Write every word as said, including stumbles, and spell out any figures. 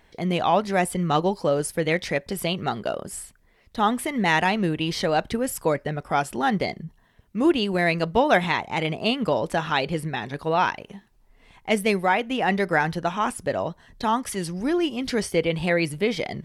and they all dress in Muggle clothes for their trip to Saint Mungo's. Tonks and Mad-Eye Moody show up to escort them across London, Moody wearing a bowler hat at an angle to hide his magical eye. As they ride the underground to the hospital, Tonks is really interested in Harry's vision,